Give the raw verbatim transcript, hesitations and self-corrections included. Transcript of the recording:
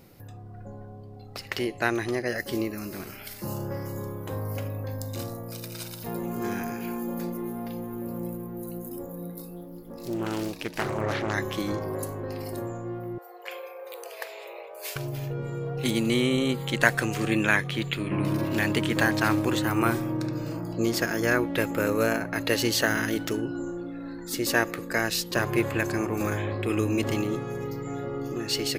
Jadi tanahnya kayak gini teman-teman. Nah, mau kita olah lagi. Ini kita gemburin lagi dulu, nanti kita campur sama ini. Saya udah bawa, ada sisa itu, sisa bekas cabai belakang rumah, dolomit ini masih